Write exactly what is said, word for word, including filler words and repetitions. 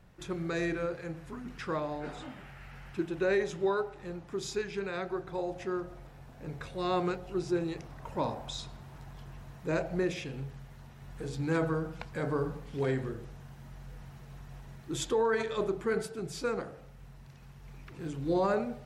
tomato and fruit trials, to today's work in precision agriculture and climate-resilient crops. That mission has never, ever wavered. The story of the Princeton Center is one